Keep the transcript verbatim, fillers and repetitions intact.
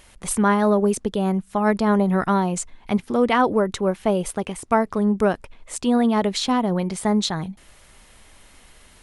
The smile always began far down in her eyes and flowed outward to her face like a sparkling brook stealing out of shadow into sunshine.